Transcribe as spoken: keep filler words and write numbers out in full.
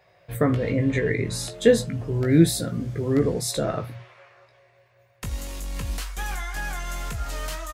from the injuries. Just gruesome, brutal stuff.